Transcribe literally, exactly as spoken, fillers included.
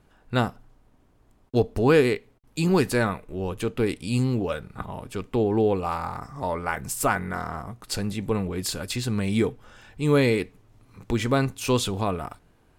那我不会因为这样我就对英文、哦、就堕落啦、哦、懒散啦，成绩不能维持啊。其实没有，因为补习班说实话啦，